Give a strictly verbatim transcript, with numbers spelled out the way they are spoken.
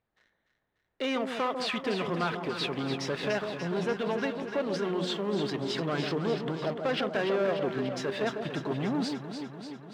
Et enfin, suite à une remarque sur LinuxFR, on nous a demandé pourquoi nous annonçons nos émissions dans les journaux, donc en page intérieure de LinuxFR plutôt qu'aux news.